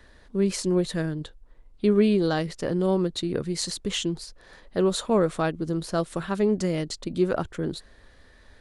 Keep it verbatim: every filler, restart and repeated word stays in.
Reason returned. He realized the enormity of his suspicions, and was horrified with himself for having dared to give utterance